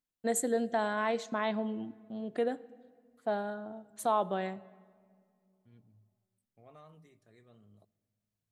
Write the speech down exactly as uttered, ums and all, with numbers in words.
الناس اللي انت عايش معاهم وكده، فصعبة يعني. م- م. هو انا عندي تقريبا